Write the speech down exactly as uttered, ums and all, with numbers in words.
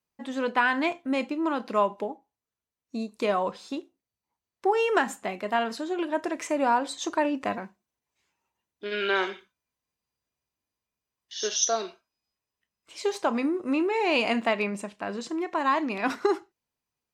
τους ρωτάνε με επίμονο τρόπο ή και όχι πού είμαστε, κατάλαβες, όσο λιγότερο ξέρει ο άλλος τόσο καλύτερα. Ναι. Σωστό. Τι σωστό, μη, μη με ενθαρρύνεις αυτά, ζω σε μια παράνοια.